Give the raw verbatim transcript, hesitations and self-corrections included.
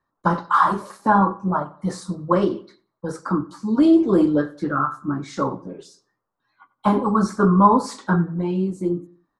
But I felt like this weight was completely lifted off my shoulders. And it was the most amazing